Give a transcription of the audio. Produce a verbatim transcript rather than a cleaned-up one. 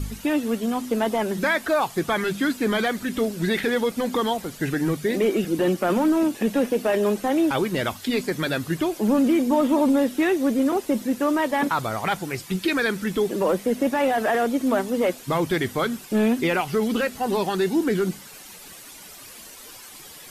Monsieur, je vous dis non, c'est madame. D'accord, c'est pas monsieur, c'est madame plutôt. Vous écrivez votre nom comment? Parce que je vais le noter. Mais je vous donne pas mon nom. Plutôt, c'est pas le nom de famille. Ah oui, mais alors qui est cette madame plutôt? Vous me dites bonjour monsieur, je vous dis non, c'est plutôt madame. Ah bah alors là, faut m'expliquer madame plutôt. Bon, c'est pas grave. Alors dites-moi, vous êtes? Bah au téléphone. Mmh. Et alors, je voudrais prendre rendez-vous, mais je ne...